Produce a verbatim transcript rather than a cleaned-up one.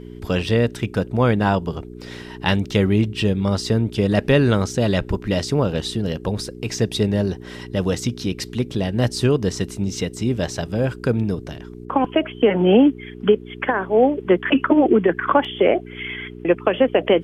Projet Tricote-moi un arbre. Anne Kerridge mentionne que l'appel lancé à la population a reçu une réponse exceptionnelle. La voici qui explique la nature de cette initiative à saveur communautaire. Confectionner des petits carreaux de tricot ou de crochet. Le projet s'appelle